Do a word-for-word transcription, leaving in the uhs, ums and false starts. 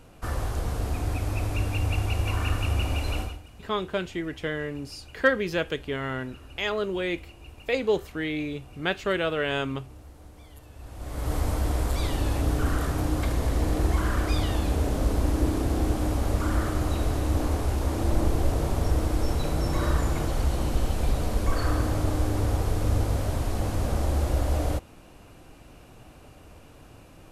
Kong Country Returns, Kirby's Epic Yarn, Alan Wake, Fable three, Metroid Other M.